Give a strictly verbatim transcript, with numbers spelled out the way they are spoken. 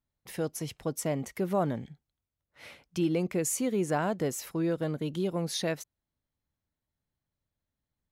vierzig Prozent gewonnen. Die linke Syriza des früheren Regierungschefs